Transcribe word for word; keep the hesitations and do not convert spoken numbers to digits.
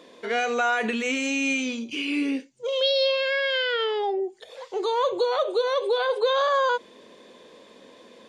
लाडली म्याऊ गो गो गो गो गो